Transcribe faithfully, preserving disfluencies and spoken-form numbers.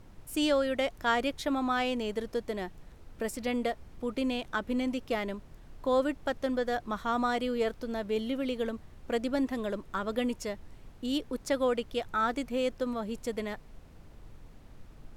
സിഒയുടെ കാര്യക്ഷമമായ നേതൃത്വത്തിന് president പുടിനെ അഭിനന്ദിക്കാനും Covid പത്തൊൻപത് മഹാമാരി ഉയർത്തുന്ന വെല്ലുവിളികളും പ്രതിബന്ധങ്ങളും അവഗണിച്ച് ഈ ഉച്ചകോടിക്ക് ആതിഥേയത്വം വഹിച്ചതിന്